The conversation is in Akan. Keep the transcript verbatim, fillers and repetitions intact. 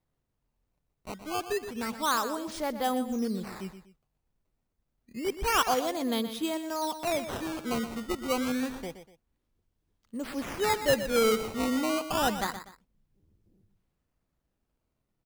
Ɔbaa bi gyina hɔ a wonhyɛ dan hunu ne si. Nipa a ɔyɛ ne nantwie no esi nantwidiɛ no mu so. Nufusuo bebree si mu ɔda.